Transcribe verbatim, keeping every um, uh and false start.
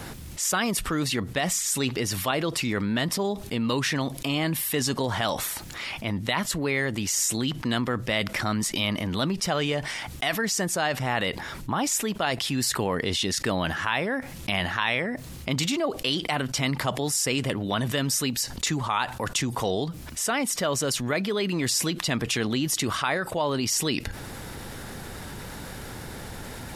Science proves your best sleep is vital to your mental, emotional, and physical health. And that's where the Sleep Number bed comes in. And let me tell you, ever since I've had it, my sleep I Q score is just going higher and higher. And did you know eight out of ten couples say that one of them sleeps too hot or too cold? Science tells us regulating your sleep temperature leads to higher quality sleep.